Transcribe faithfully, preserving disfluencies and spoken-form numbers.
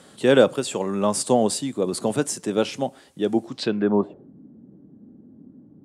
Quel après sur l'instant aussi, quoi, parce qu'en fait c'était vachement. Il y a beaucoup de scènes d'émotion.